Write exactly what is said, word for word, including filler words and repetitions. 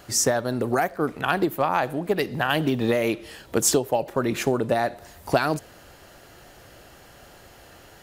Seven, the record ninety-five. We'll get it ninety today, but still fall pretty short of that. Clouds